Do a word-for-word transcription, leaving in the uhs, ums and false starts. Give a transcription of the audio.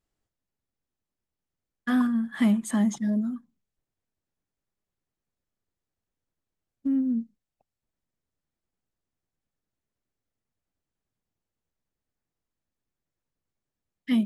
ああ、はい、山椒の。うん。はい。